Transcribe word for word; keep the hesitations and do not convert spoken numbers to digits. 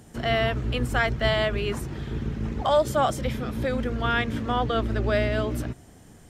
Um, inside there is all sorts of different food and wine from all over the world.